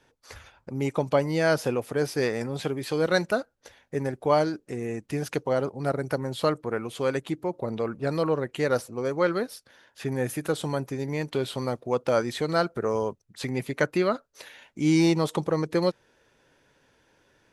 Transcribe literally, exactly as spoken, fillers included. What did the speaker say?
Mi compañía se lo ofrece en un servicio de renta en el cual eh, tienes que pagar una renta mensual por el uso del equipo. Cuando ya no lo requieras, lo devuelves. Si necesitas un mantenimiento, es una cuota adicional, pero significativa. Y nos comprometemos